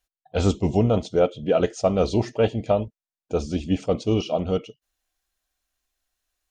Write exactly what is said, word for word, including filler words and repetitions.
Es ist bewundernswert, wie Alexander so sprechen kann, dass es sich wie Französisch anhört.